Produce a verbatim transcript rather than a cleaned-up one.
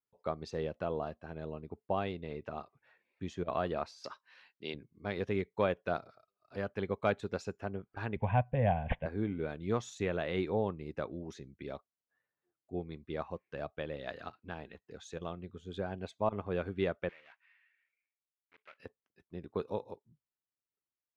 blokkaamiseen ja tällä, että hänellä on niin kuin paineita pysyä ajassa, niin mä jotenkin koen, että ajatteliko Kaitsu tässä, että hän vähän niin kuin häpeää sitä hyllyään, jos siellä ei ole niitä uusimpia, kuumimpia hotteja pelejä ja näin, että jos siellä on niin kuin se ns. Vanhoja hyviä pelejä, että et, niin kuin, o, o,